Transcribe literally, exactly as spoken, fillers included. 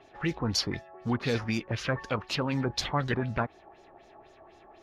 frequency, which has the effect of killing the targeted bacteria.